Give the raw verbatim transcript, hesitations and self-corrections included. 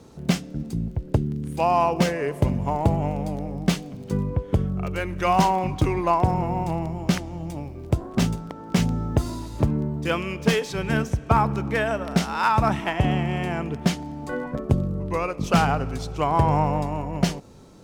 Far away from home, I've been gone too long. Temptation is about to get out of hand, but I try to be strong.